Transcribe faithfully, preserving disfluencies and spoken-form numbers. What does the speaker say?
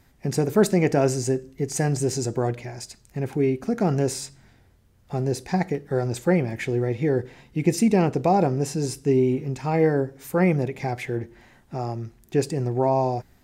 And so the first thing it does is it, it sends this as a broadcast. And if we click on this, on this packet, or on this frame actually right here, you can see down at the bottom, this is the entire frame that it captured um, just in the raw